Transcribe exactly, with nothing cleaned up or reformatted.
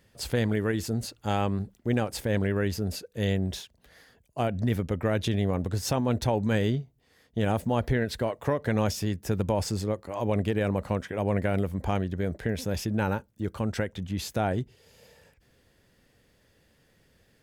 It's family reasons. Um, we know it's family reasons, and I'd never begrudge anyone, because someone told me, you know, if my parents got crook and I said to the bosses, look, I want to get out of my contract, I want to go and live in Palmy to be with my parents, and they said, no, no, you're contracted, you stay.